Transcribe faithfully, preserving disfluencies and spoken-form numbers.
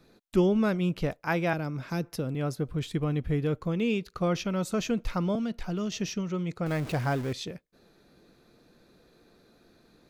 دومم این که اگرم حتی نیاز به پشتیبانی پیدا کنید، کارشناساشون تمام تلاششون رو میکنن که حل بشه.